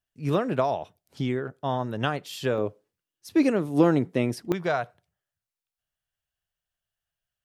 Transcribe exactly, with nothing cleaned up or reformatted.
you learn it all here on the night show. Speaking of learning things, we've got